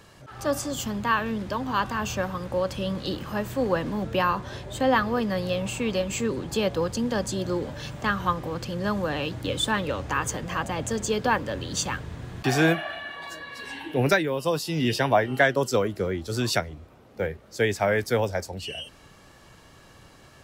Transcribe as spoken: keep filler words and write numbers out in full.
这次全大运，东华大学黄国廷以恢复为目标。虽然未能延续连续五届夺金的纪录，但黄国廷认为也算有达成他在这阶段的理想。其实我们在游的时候，心里的想法应该都只有一个而已，就是想赢，对，所以才会最后才冲起来。